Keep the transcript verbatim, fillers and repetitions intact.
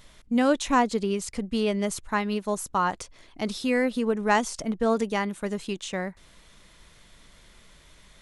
No tragedies could be in this primeval spot, and here he would rest and build again for the future.